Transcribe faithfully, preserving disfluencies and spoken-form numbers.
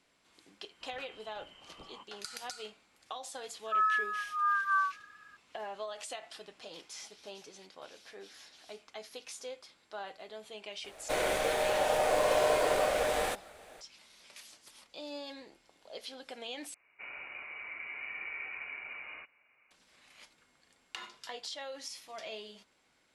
carry it without it being too heavy. Also, it's waterproof. Uh, well, except for the paint. The paint isn't waterproof. I, I fixed it, but I don't think I should say it. Um, if you look on the inside, I chose for a